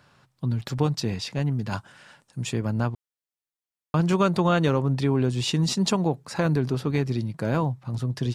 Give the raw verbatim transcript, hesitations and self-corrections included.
오늘 두 번째 시간입니다. 잠시 후에 만나보고 한 주간 동안 여러분들이 올려주신 신청곡 사연들도 소개해드리니까요. 방송 들으시